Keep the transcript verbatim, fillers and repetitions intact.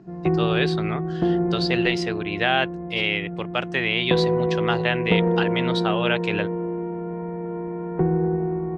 y todo eso, ¿no? Entonces la inseguridad eh, por parte de ellos es mucho más grande, al menos ahora, que la